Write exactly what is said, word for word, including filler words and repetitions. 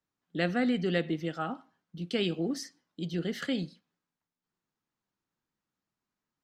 La vallée de la Bévéra, du Caïros et du Réfréi.